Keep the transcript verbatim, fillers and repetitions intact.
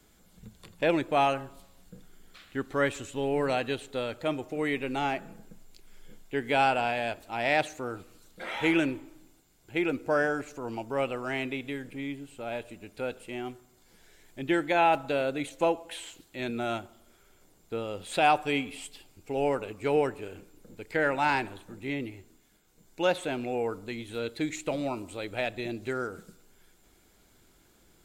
Heavenly Father, dear precious Lord, I just uh, come before you tonight. Dear God, I uh, I ask for healing healing prayers for my brother Randy, dear Jesus. I ask you to touch him. And dear God, uh, these folks in uh, the southeast, Florida, Georgia, the Carolinas, Virginia, bless them, Lord, these uh, two storms they've had to endure.